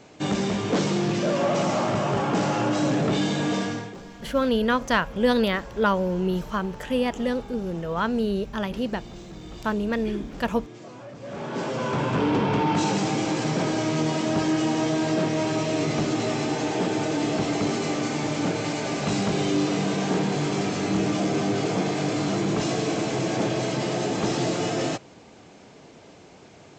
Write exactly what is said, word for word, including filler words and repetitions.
ช่วงนี้นอกจากเรื่องเนี้ยเรามีความเครียดเรื่องอื่นหรือว่ามีอะไรที่แบบตอนนี้มันกระทบ